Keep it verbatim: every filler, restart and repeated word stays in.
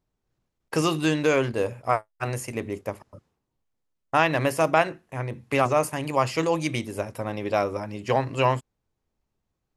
Kızıl düğünde öldü. a- Annesiyle birlikte falan. Aynen, mesela ben hani biraz daha sanki başrol o gibiydi zaten, hani biraz daha hani John John